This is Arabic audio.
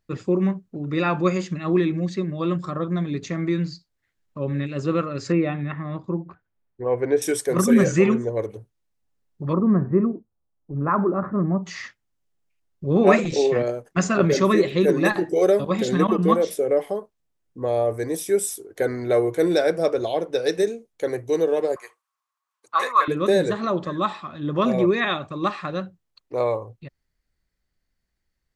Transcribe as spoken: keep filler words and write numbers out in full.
الفورمه وبيلعب وحش من اول الموسم، وهو اللي مخرجنا من التشامبيونز، او من الاسباب الرئيسيه يعني ان احنا نخرج. هو فينيسيوس كان برضه سيء قوي منزله النهارده. وبرضه منزله وملعبه لاخر الماتش وهو لا وحش يعني. هو مثلا مش وكان هو بادئ في حلو، كان ليكو لا ده كوره وحش كان من اول ليكو كوره الماتش. بصراحه مع فينيسيوس، كان لو كان لعبها بالعرض عدل كان الجون الرابع جه. الت- ايوه، كان اللي الواد التالت. اتزحلق وطلعها، اللي بالدي اه وقع طلعها ده اه يعني.